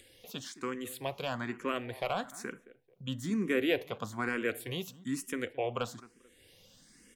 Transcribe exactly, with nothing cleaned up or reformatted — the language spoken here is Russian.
что, несмотря на рекламный характер, Бидинга редко позволяли оценить истинный образ.